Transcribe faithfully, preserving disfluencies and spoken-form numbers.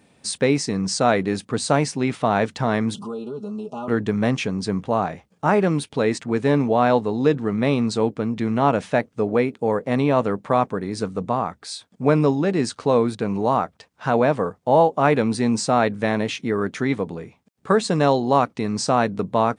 Space inside is precisely five times greater than the outer dimensions imply. Items placed within while the lid remains open do not affect the weight or any other properties of the box. When the lid is closed and locked, however, all items inside vanish irretrievably. Personnel locked inside the box